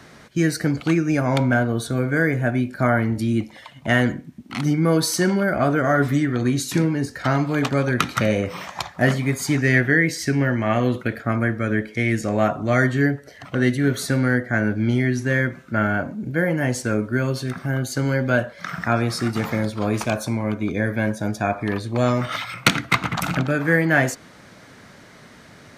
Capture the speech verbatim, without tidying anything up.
He is completely all metal, so a very heavy car indeed. And the most similar other R V released to him is Convoy Brother K. As you can see, they are very similar models, but Convoy Brother K is a lot larger. But they do have similar kind of mirrors there. Uh, very nice though. Grills are kind of similar, but obviously different as well. He's got some more of the air vents on top here as well. But very nice.